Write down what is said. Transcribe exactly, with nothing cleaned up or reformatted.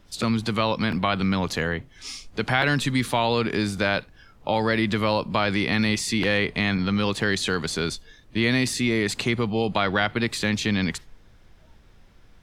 systems development by the military. The pattern to be followed is that already developed by the N A C A and the military services. The N A C A is capable by rapid extension and ex-